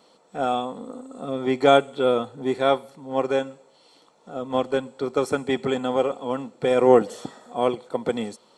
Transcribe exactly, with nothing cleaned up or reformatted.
Uh, uh, we got, uh, we have more than, uh, more than two thousand people in our own payrolls, all companies.